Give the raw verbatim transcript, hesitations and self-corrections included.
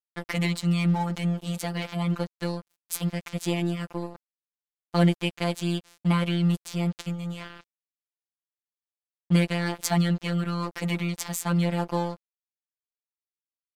그들 중에 모든 이적을 행한 것도 생각하지 아니하고 어느 때까지 나를 믿지 않겠느냐. 내가 전염병으로 그들을 쳐서 멸하고